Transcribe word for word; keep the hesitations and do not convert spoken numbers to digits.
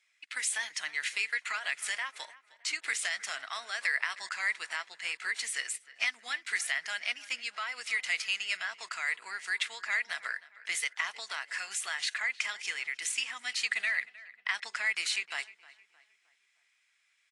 three percent on your favorite products at Apple, two percent on all other Apple Card with Apple Pay purchases, and one percent on anything you buy with your titanium Apple Card or virtual card number. Visit apple.co slash card calculator to see how much you can earn. Apple Card issued by